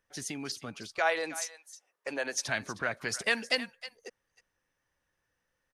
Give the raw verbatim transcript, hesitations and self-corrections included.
practicing with Splinter's guidance, and then it's time for breakfast. And and, and